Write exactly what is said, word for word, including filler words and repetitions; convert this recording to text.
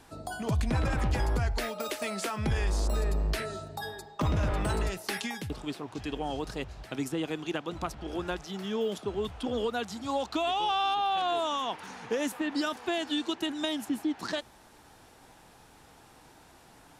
No, I can never ever get back all the things I missed. I'm that man they think you. Retrouvé sur le côté droit en retrait avec Zaïre Emery, la bonne passe pour Ronaldinho. On se retourne, Ronaldinho encore. Et c'est bien fait du côté de Mainz ici, très